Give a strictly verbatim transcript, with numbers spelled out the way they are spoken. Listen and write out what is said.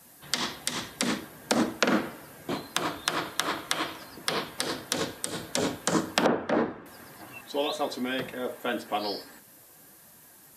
So that's how to make a fence panel.